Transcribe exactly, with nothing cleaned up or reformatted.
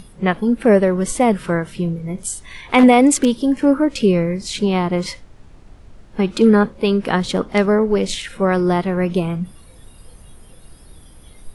Nothing further was said for a few minutes, and then, speaking through her tears, she added, "I do not think I shall ever wish for a letter again."